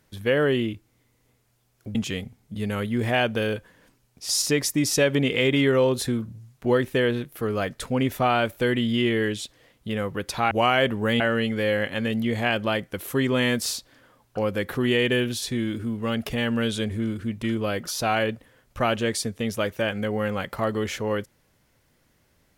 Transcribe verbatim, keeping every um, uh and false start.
was very changing. You know, you had the sixty, seventy, eighty year olds who worked there for like twenty-five, thirty years, you know, retired, wide range there. And then you had like the freelance or the creatives who, who run cameras and who, who do like side projects and things like that. And they're wearing like cargo shorts.